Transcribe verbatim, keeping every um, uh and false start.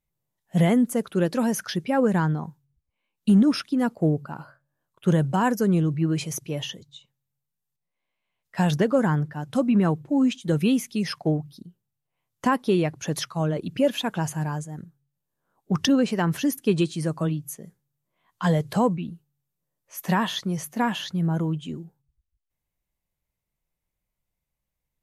Ręce, które trochę skrzypiały rano i nóżki na kółkach, które bardzo nie lubiły się spieszyć. Każdego ranka Tobi miał pójść do wiejskiej szkółki, takiej jak przedszkole i pierwsza klasa razem. Uczyły się tam wszystkie dzieci z okolicy, ale Tobi strasznie, strasznie marudził.